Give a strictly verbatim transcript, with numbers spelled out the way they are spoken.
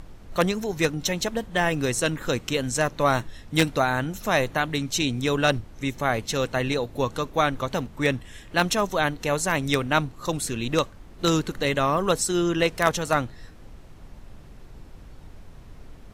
Có những vụ việc tranh chấp đất đai người dân khởi kiện ra tòa, nhưng tòa án phải tạm đình chỉ nhiều lần vì phải chờ tài liệu của cơ quan có thẩm quyền, làm cho vụ án kéo dài nhiều năm không xử lý được. Từ thực tế đó, luật sư Lê Cao cho rằng